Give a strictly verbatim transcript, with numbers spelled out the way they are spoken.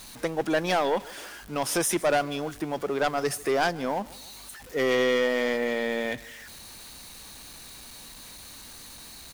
tengo planeado. No sé si para mi último programa de este año eh,